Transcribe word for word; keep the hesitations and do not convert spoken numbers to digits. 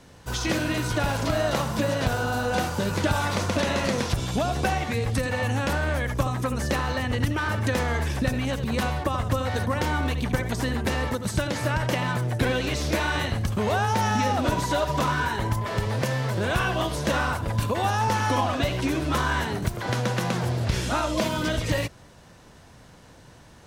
Shooting stars will fill up the dark space. Well, baby, did it hurt? Falling from the sky, landing in my dirt. Let me help you up off of the ground. Make you breakfast in bed with the sun side down. Girl, you shine. Whoa, you move so fine. I won't stop. Whoa, gonna make you mine. I wanna take